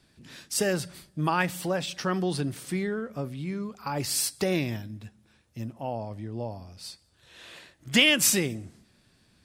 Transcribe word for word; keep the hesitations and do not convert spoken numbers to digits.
says, my flesh trembles in fear of you. I stand in awe of your laws. Dancing